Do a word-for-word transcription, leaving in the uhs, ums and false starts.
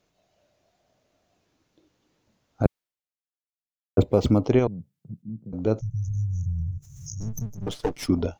Посмотрел когда-то просто чудо.